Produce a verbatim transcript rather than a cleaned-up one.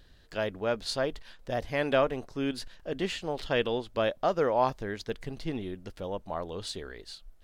Guide website. That handout includes additional titles by other authors that continued the Philip Marlowe series.